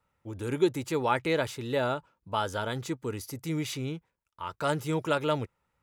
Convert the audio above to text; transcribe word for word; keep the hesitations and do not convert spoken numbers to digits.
उदरगतीचे वाटेर आशिल्ल्या बाजारांचे परिस्थितीविशीं आकांत येवंक लागला म्हज्या.